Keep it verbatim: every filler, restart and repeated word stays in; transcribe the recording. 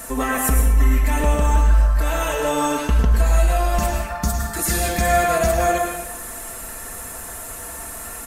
When I see calor, calor, calor, 'cause you're the girl that I wanna.